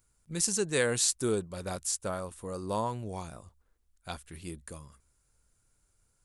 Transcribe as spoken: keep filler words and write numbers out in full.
Missus Adair stood by that stile for a long while after he had gone.